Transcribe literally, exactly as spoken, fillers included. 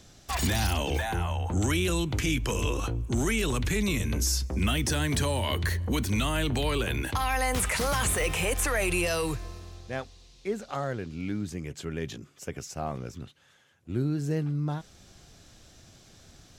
Now, now, real people, real opinions. Nighttime Talk with Niall Boylan. Ireland's classic hits radio. Now, is Ireland losing its religion? It's like a song, isn't it? Losing my...